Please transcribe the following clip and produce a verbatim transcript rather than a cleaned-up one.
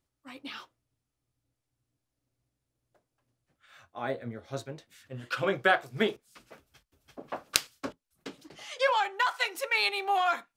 right now. I am your husband, and you're coming back with me. You are nothing to me anymore!